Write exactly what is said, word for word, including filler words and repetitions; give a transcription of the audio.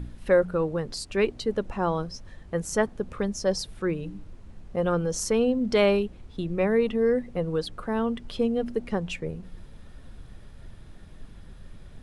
Ferko went straight to the palace and set the princess free, and on the same day he married her and was crowned king of the country.